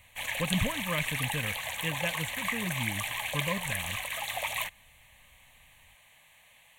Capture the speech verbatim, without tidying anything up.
What's important for us to consider is that the scripture was used for both nouns